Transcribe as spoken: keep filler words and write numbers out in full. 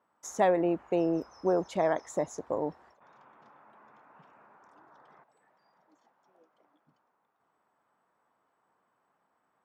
necessarily be wheelchair accessible.